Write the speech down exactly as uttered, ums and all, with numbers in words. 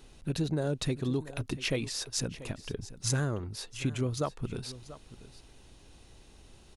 "Let us now take a look at the chase," said the captain. "Zounds, she draws up with us."